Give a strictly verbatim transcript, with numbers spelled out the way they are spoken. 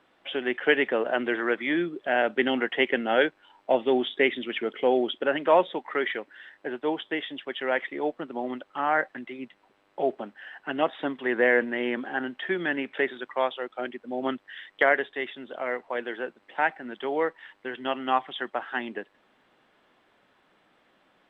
absolutely critical, and there's a review uh, being undertaken now of those stations which were closed. But I think also crucial is that those stations which are actually open at the moment are indeed open and not simply their name. And in too many places across our county at the moment, Garda stations are, while there's a plaque in the door, there's not an officer behind it.